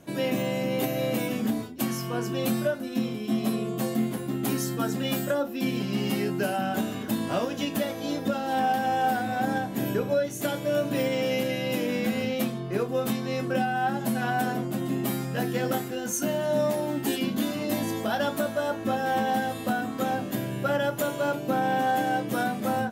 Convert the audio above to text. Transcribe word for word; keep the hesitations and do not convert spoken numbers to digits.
Vem, isso faz bem pra mim, isso faz bem pra vida. Aonde quer que vá, eu vou estar também. Eu vou me lembrar daquela canção que diz para papapá, papá, para papapá, papá.